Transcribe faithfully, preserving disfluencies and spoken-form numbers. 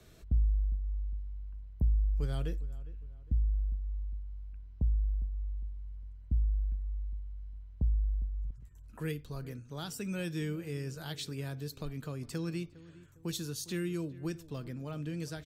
Without it, without it, without it, great plugin. The last thing that I do is actually add this plugin called Utility, which is a stereo width plugin. What I'm doing is actually